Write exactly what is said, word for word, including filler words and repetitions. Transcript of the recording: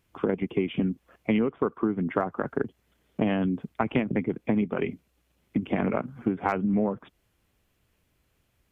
for education, and you look for a proven track record. And I can't think of anybody in Canada who's had more